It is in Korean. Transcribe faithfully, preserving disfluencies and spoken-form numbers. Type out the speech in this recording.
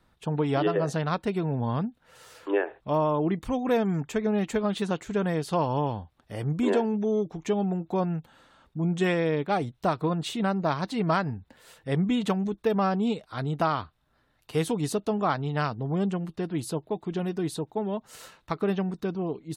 정부 야당 예. 간사인 하태경 의원. 예. 어, 우리 프로그램 최경영의 최강시사 출연해서 엠비 정부 예. 국정원 문건 문제가 있다. 그건 시인한다. 하지만 엠비 정부 때만이 아니다. 계속 있었던 거 아니냐. 노무현 정부 때도 있었고 그전에도 있었고 뭐 박근혜 정부 때도